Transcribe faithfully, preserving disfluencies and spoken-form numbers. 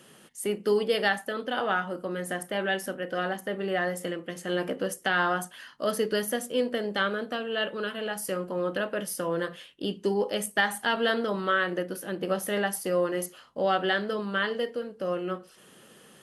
Si tú llegaste a un trabajo y comenzaste a hablar sobre todas las debilidades de la empresa en la que tú estabas, o si tú estás intentando entablar una relación con otra persona y tú estás hablando mal de tus antiguas relaciones o hablando mal de tu entorno,